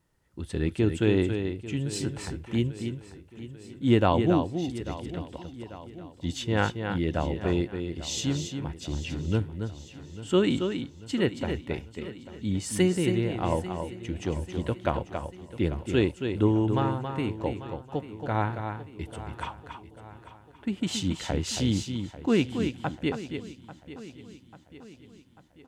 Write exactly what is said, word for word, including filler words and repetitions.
有一个叫做君士坦丁，伊的老母是一个基督徒，而且伊的老爸的心嘛真柔软，所以这个大帝伊洗礼了后，就将基督教定做罗马帝国国家的宗教。对迄时开始，过去压迫。